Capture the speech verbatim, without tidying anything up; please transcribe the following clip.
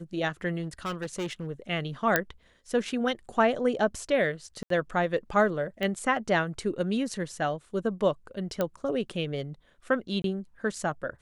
the afternoon's conversation with Annie Hart, so she went quietly upstairs to their private parlor and sat down to amuse herself with a book until Chloe came in from eating her supper.